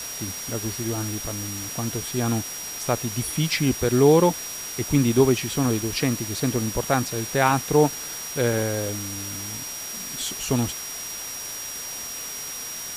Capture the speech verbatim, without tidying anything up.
da questi due anni di pandemia, quanto siano stati difficili per loro, e quindi dove ci sono dei docenti che sentono l'importanza del teatro eh, sono